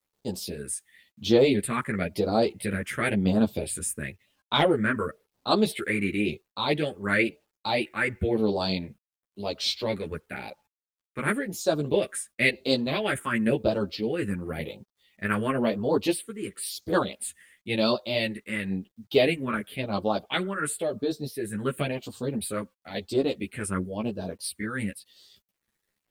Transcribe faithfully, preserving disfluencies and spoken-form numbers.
Instances. Jay, you're talking about, did I did I try to manifest this thing? I remember, I'm Mister A D D. I don't write. I I borderline like struggle with that. But I've written seven books, and and now I find no better joy than writing. And I want to write more just for the experience, you know, and and getting what I can out of life. I wanted to start businesses and live financial freedom, so I did it because I wanted that experience.